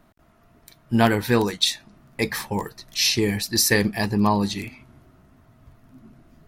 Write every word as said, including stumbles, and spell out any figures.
Another village, Ickford, shares the same etymology.